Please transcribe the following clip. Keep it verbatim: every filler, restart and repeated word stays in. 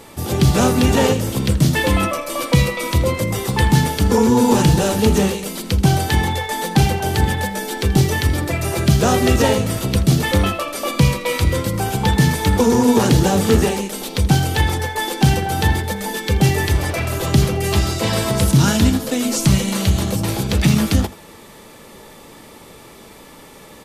Lovely day. Ooh, what a lovely day. Lovely day. Ooh, what a lovely day. Smiling faces.